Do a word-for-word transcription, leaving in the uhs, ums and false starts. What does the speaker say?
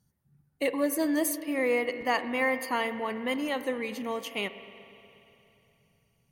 It was in this period that Maritime won many of the regional championships.